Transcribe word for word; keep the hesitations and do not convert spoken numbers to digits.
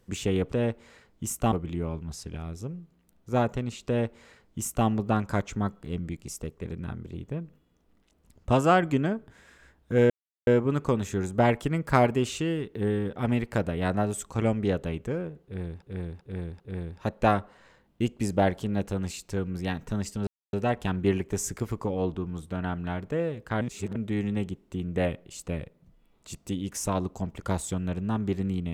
bir şey yapıp İstanbul biliyor olması lazım. Zaten işte İstanbul'dan kaçmak en büyük isteklerinden biriydi. Pazar günü e, bunu konuşuyoruz. Berkin'in kardeşi e, Amerika'da, yani daha doğrusu Kolombiya'daydı. E, e, e, e, hatta ilk biz Berkin'le tanıştığımız, yani tanıştığımız derken birlikte sıkı fıkı olduğumuz dönemlerde kardeşinin düğününe gittiğinde işte ciddi ilk sağlık komplikasyonlarından birini yine